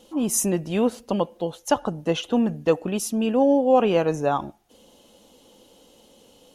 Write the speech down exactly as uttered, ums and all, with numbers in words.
Yessen-d yiwet n tmeṭṭut d taqeddact n umeddakel-is Milu uɣur yerza.